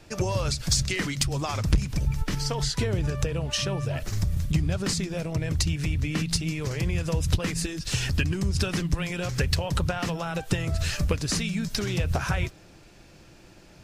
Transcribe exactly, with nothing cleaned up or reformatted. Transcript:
It was scary to a lot of people. So scary that they don't show that. You never see that on M T V, B E T, or any of those places. The news doesn't bring it up. They talk about a lot of things. But to see you three at the height